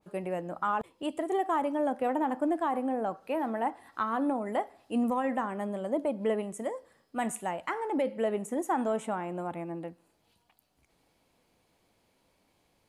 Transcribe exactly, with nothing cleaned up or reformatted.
കൊടുക്കേണ്ടി വരുന്നു. ആൾ ഇത്തരത്തിലുള്ള കാര്യങ്ങളിലൊക്കെ അവിടെ നടക്കുന്ന കാര്യങ്ങളിലൊക്കെ നമ്മളെ ആളിനോളിൽ ഇൻവോൾവ് ആണെന്നുള്ളത് ബെറ്റ് ബ്ലെവിൻസിന് മനസ്സിലായി. അങ്ങനെ ബെറ്റ് ബ്ലെവിൻസിന് സന്തോഷമായെന്ന് പറയുന്നുണ്ട്.